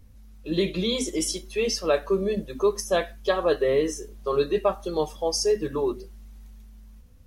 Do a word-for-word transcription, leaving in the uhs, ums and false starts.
L'église est située sur la commune de Coxac-Garbadez, dans le département français de l'Aude.